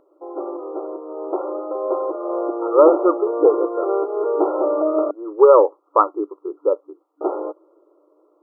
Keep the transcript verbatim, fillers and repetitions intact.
Learn to appreciate yourself. You will find people to accept you.